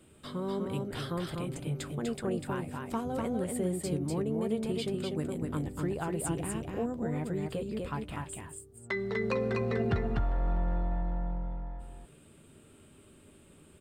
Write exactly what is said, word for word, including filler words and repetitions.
Calm and confident in twenty twenty-five. Follow and listen to Morning Meditation for Women on the free Odyssey app or wherever you get your podcasts.